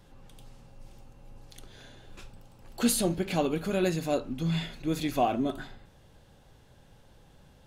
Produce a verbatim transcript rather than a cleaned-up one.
Questo è un peccato perché ora lei si fa due, due free farm.